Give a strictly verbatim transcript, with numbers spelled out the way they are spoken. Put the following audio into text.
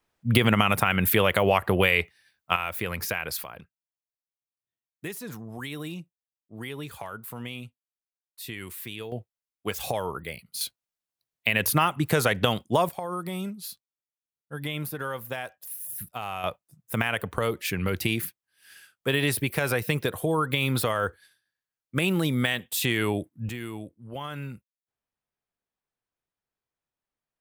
given amount of time and feel like I walked away uh, feeling satisfied. This is really, really hard for me to feel with horror games. And it's not because I don't love horror games or games that are of that uh, thematic approach and motif, but it is because I think that horror games are mainly meant to do one